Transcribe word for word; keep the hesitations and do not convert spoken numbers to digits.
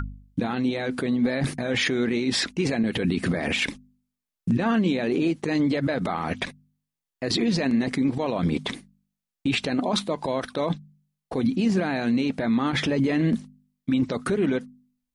Dániel könyve, első rész, tizenötödik vers. Dániel étrendje bevált. Ez üzen nekünk valamit. Isten azt akarta, hogy Izrael népe más legyen, mint a körülött